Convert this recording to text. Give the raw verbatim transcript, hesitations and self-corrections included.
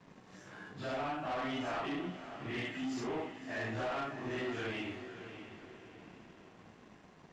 Jalan Tari Zapin, Makepeace Road, and Jalan Kuning Jernih.